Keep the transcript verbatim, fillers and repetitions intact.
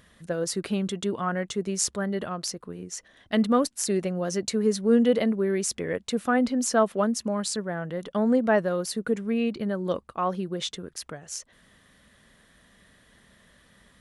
those who came to do honor to these splendid obsequies, and most soothing was it to his wounded and weary spirit to find himself once more surrounded only by those who could read in a look all he wished to express.